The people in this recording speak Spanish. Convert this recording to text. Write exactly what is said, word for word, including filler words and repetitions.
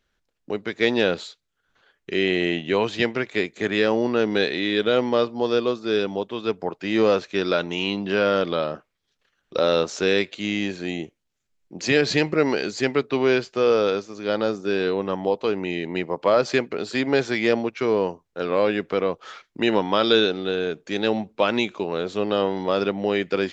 muy pequeñas. Y yo siempre que quería una, y, me- y eran más modelos de motos deportivas que la Ninja, la, las X y sí, siempre, me- siempre tuve esta, estas ganas de una moto y mi, mi papá siempre, sí me seguía mucho el rollo, pero mi mamá le, le tiene un pánico, es una madre muy tradicional